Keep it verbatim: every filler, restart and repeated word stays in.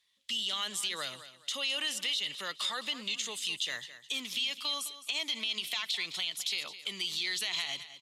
Beyond Zero, Toyota's vision for a carbon-neutral future, in vehicles and in manufacturing plants too, in the years ahead.